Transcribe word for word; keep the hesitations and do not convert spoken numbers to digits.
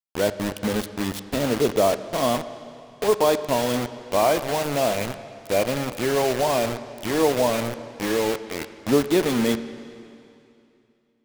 refuge ministries canada dot com, or by calling five one nine, seven zero one, zero one zero eight. Your giving may